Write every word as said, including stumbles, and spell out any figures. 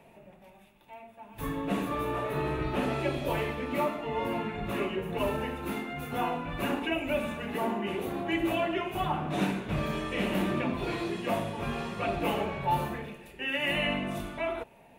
You can play with your food until you go with love. You can mess with your meal before you munch. You can play with your food, but don't pop it. It's a